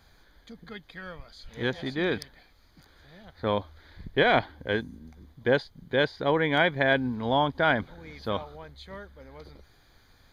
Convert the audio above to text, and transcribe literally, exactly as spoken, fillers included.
Took good care of us. Yes, yes he, he did. did. Yeah. So, yeah, uh, best best outing I've had in a long time. We so. fell one short, but it wasn't